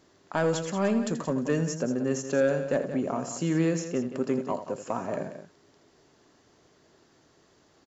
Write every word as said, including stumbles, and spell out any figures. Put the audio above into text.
I was trying to convince the minister that we are serious in putting out the fire.